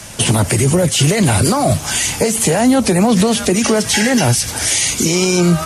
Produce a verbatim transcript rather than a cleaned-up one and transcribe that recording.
Es una película chilena, no. Este año tenemos dos películas chilenas y